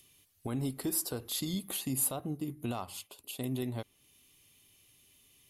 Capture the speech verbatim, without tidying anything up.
When he kissed her cheek she suddenly blushed, changing her